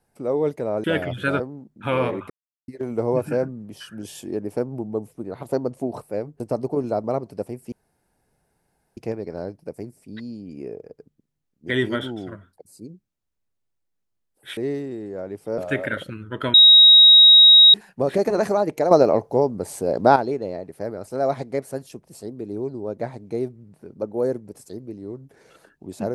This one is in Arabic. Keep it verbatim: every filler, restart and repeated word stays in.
في الاول كان عليها فاكر مش عايز. فاهم، اه. كتير اللي هو فاهم، مش مش يعني فاهم، منف- يعني حرفيا منفوخ فاهم. انتوا عندكم الملعب انتوا دافعين فيه كام يا جدعان؟ انتوا دافعين فيه غالي فشخ بصراحه. مئتين وخمسين. ايه يعني ف افتكر عشان رقم. ما هو كده كده داخل واحد يتكلم على الارقام، بس ما علينا يعني فاهم. اصل انا واحد جايب سانشو ب تسعين مليون، وواحد جايب ماجواير ب تسعين مليون، ومش عارف